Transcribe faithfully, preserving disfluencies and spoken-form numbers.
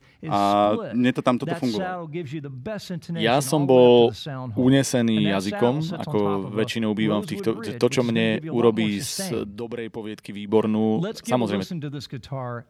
A mne to tam toto fungovalo. Ja som bol unesený jazykom, ako väčšinou bývam v týchto... To, čo mne urobí z dobrej poviedky výbornú, samozrejme,